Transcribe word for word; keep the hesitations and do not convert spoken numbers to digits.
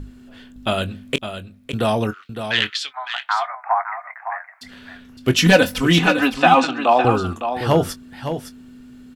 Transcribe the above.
an eight dollar dollar out-of-pocket expense. But you had a three hundred thousand dollar health health